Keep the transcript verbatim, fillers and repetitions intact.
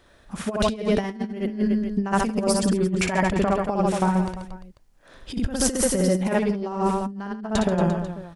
Of what he had then written, nothing was to be retracted or qualified. He persisted in having loved none but her,